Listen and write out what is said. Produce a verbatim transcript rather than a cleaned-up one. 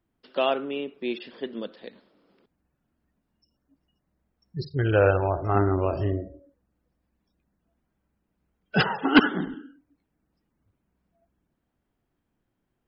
Car में पेश खिदमत है। बिस्मिल्लाहिर्रहमानिर्रहीम।